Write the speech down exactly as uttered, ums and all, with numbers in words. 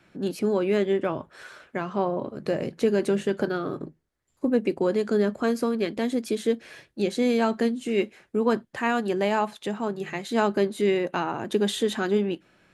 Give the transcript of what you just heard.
你情我愿这种。然后对这个就是可能会不会比国内更加宽松一点，但是其实也是要根据，如果他要你 lay off 之后，你还是要根据啊、呃这个市场就是你